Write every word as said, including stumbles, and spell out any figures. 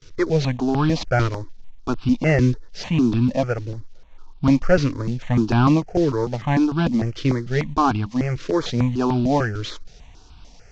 It was a glorious battle, but the end seemed inevitable, when presently from down the corridor behind the red men came a great body of reinforcing yellow warriors.